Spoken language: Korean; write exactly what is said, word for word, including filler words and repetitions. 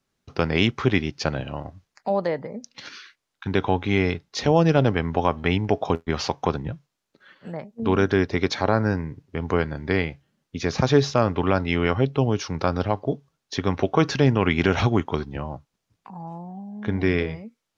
어떤 에이프릴 있잖아요. 어, 네네. 근데 거기에 채원이라는 멤버가 메인 보컬이었었거든요. 네. 노래를 되게 잘하는 멤버였는데 이제 사실상 논란 이후에 활동을 중단을 하고 지금 보컬 트레이너로 일을 하고 있거든요. 아, 근데 네.